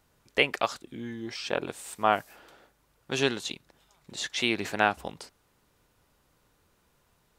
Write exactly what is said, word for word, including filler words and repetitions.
Ik denk acht uur zelf, maar we zullen het zien. Dus ik zie jullie vanavond.